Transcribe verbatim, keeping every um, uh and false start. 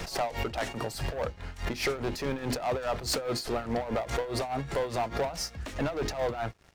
South for technical support. Be sure to tune into other episodes to learn more about Boson, Boson Plus, and other Teledyne